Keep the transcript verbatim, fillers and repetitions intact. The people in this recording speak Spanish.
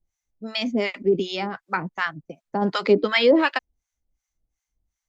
Me serviría bastante. Tanto que tú me ayudes a